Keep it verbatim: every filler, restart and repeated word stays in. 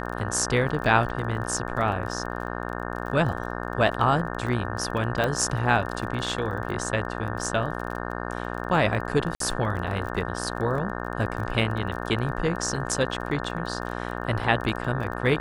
and stared about him in surprise. "Well, what odd dreams one does have, to be sure," he said to himself. "Why, I could have sworn I had been a squirrel, a companion of guinea pigs and such creatures, and had become a great